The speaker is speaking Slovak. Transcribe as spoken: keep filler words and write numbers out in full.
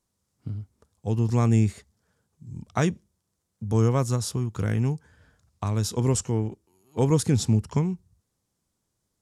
Mhm. Odhodlaných aj bojovať za svoju krajinu, ale s obrovskou, obrovským smutkom,